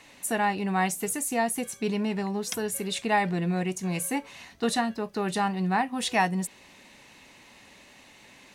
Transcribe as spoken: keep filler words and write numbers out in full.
Saray Üniversitesi Siyaset Bilimi ve Uluslararası İlişkiler Bölümü öğretim üyesi Doçent Doktor Can Ünver, hoş geldiniz.